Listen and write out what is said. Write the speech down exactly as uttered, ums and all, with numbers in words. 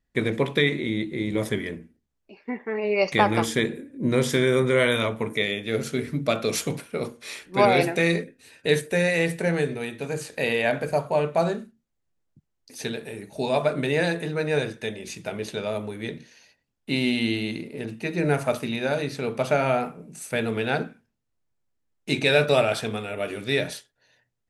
que deporte y, y lo hace bien. Y Que no destaca. sé, no sé de dónde lo han heredado porque yo soy un patoso, pero, pero Bueno, este, este es tremendo. Y entonces eh, ha empezado a jugar al pádel. Se le- eh, jugaba, venía, él venía del tenis y también se le daba muy bien. Y el tío tiene una facilidad y se lo pasa fenomenal y queda todas las semanas, varios días.